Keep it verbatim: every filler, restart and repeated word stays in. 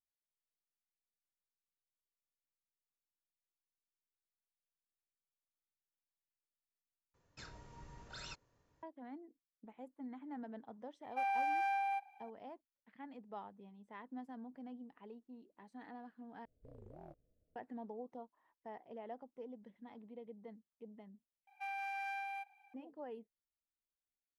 كمان باحس إن إحنا ما بنقدّرش أوي أوي أوقات خنقة بعض، يعني ساعات مثلًا ممكن آجي عليكِ عشان أنا مخنوقة، وقت مضغوطة، فالعلاقة بتقلب بخناقة كبيرة جدًا، جدًا. اتنين كويس.